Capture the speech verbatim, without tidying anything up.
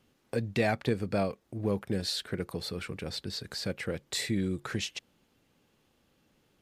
adaptive about wokeness, critical social justice, et cetera, to Christianity